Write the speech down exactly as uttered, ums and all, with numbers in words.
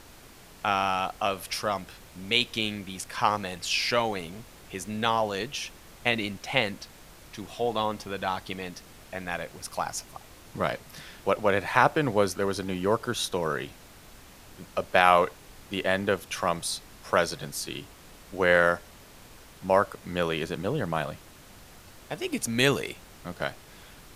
uh, of Trump making these comments showing his knowledge and intent to hold on to the document and that it was classified. Right. What what had happened was there was a New Yorker story about the end of Trump's presidency where Mark Milley, is it Milley or Miley? I think it's Milley. Okay.